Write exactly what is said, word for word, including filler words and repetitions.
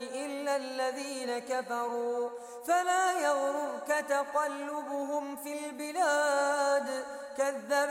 إلا الذين كفروا فلا يغررك تقلبهم في البلاد كذب